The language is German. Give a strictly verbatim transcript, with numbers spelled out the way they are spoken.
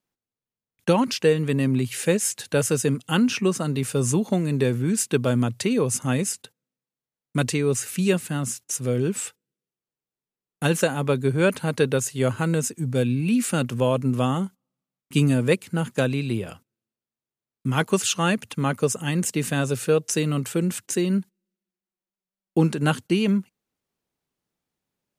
Dort stellen wir nämlich fest, dass es im Anschluss an die Versuchung in der Wüste bei Matthäus heißt, Matthäus vier, Vers zwölf, als er aber gehört hatte, dass Johannes überliefert worden war, ging er weg nach Galiläa. Markus schreibt, Markus eins, die Verse vierzehn und fünfzehn, und nachdem